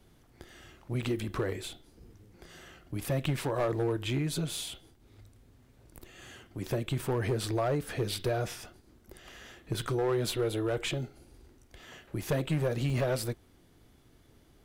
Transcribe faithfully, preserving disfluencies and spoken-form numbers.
We give you praise. We thank you for our Lord Jesus. We thank you for his life, his death, his glorious resurrection. We thank you that he has the